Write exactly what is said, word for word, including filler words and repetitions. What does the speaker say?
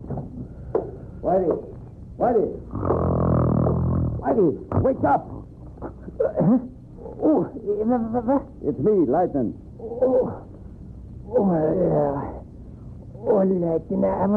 Whitey! Whitey! Whitey, wake up! Uh, oh, it's me, Lightning. Oh, oh, yeah. Oh, Lightning, I'm